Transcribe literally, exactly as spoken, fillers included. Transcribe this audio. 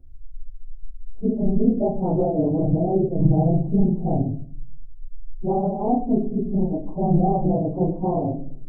To believe that, however, were married in nineteen ten, while also teaching at Cornell Medical College.